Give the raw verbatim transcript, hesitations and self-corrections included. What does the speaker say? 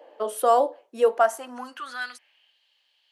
ao sol e eu passei muitos anos